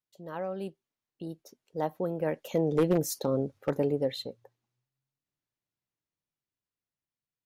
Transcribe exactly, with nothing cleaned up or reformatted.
to narrowly beat left-winger Ken Livingstone for the leadership.